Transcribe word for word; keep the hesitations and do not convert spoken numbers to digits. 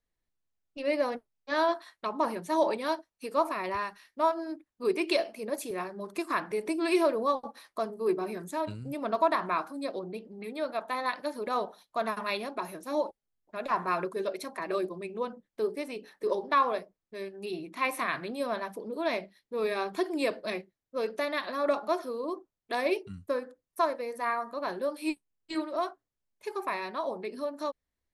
Thì bây giờ nhá, đóng bảo hiểm xã hội nhá, thì có phải là nó gửi tiết kiệm thì nó chỉ là một cái khoản tiền tích lũy thôi đúng không? Còn gửi bảo hiểm xã hội Ừ. nhưng mà nó có đảm bảo thu nhập ổn định nếu như gặp tai nạn các thứ đâu. Còn đằng này nhá, bảo hiểm xã hội nó đảm bảo được quyền lợi trong cả đời của mình luôn. Từ cái gì? Từ ốm đau này, rồi nghỉ thai sản nếu như mà là phụ nữ này, rồi à, thất nghiệp này, rồi tai nạn lao động các thứ. Đấy, Ừ. rồi sau này về già còn có cả lương hưu hưu nữa. Thế có phải là nó ổn định hơn không?